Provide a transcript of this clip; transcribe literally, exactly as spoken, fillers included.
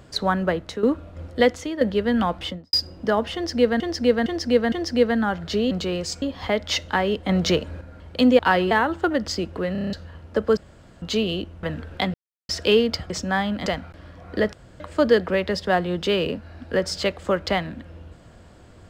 It's one by two. Let's see the given options. The options given, given, given, given are G, J, C, H, I, and J. In the I alphabet sequence, the position G and is eight, is nine, and ten. Let's check for the greatest value J. Let's check for ten.